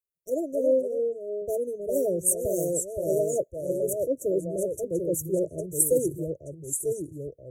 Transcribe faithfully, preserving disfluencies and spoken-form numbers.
I don't know about anyone else, but a lot of this culture is meant to make us feel unsafe.